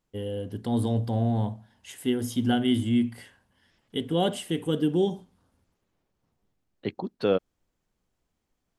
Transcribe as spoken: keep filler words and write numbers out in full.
Euh, de temps en temps, je fais aussi de la musique. Et toi, tu fais quoi de beau? Écoute,